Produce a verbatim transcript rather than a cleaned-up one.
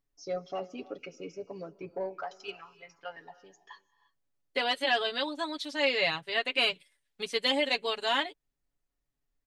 Acción fue así porque se hizo como tipo un casino dentro de la fiesta. Te voy a decir algo, a mí me gusta mucho esa idea. Fíjate que me hiciste recordar